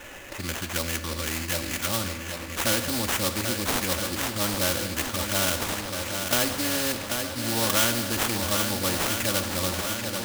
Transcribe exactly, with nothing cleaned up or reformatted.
تیم جامعه بهایی در ایران شرایط مشابهی با سیاه‌پوستان در امریکا هست. اگه واقعا بشه اینها رو مقایسه کرد از لحاظ